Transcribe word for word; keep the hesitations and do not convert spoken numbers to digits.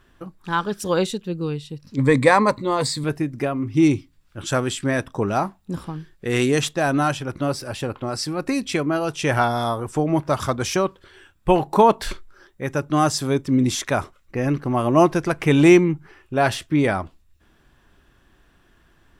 הארץ רועשת וגועשת. וגם התנועה הסביבתית, גם היא, עכשיו השמיעה את קולה. נכון. יש טענה של התנועה, של התנועה הסביבתית, שאומרת שהרפורמות החדשות פורקות את התנועה הסביבתית מנשקה, כן? כלומר, לא נותנת לה כלים להשפיע.